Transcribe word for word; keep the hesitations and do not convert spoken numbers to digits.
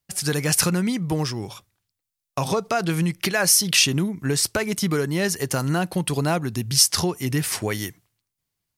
De la gastronomie, bonjour. Repas devenu classique chez nous, le spaghetti bolognaise est un incontournable des bistrots et des foyers.